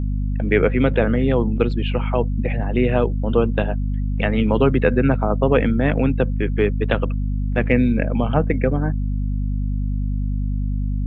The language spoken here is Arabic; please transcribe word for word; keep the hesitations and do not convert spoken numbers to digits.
كان بيبقى في مادة علمية والمدرس بيشرحها وبتمتحن عليها والموضوع انتهى، يعني الموضوع بيتقدم لك على طبق ما وأنت ب ب بتاخده، لكن مرحلة الجامعة